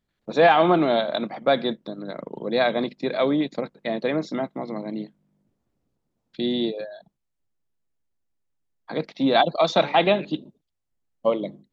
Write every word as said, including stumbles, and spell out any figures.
بس هي عموما انا بحبها جدا، وليها اغاني كتير قوي، اتفرجت يعني تقريبا سمعت معظم اغانيها. في حاجات كتير، عارف اشهر حاجه في؟ هقول لك.